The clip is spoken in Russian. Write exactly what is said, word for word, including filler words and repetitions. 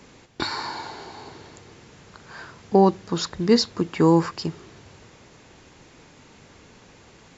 отпуск без путевки